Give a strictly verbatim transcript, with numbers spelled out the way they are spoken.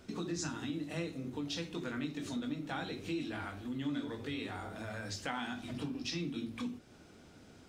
L'ecodesign è un concetto veramente fondamentale che l'Unione Europea eh, sta introducendo in tutti